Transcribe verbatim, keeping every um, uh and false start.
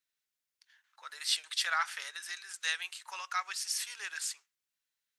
Quando eles tinham que tirar férias, eles devem que colocavam esses filler assim.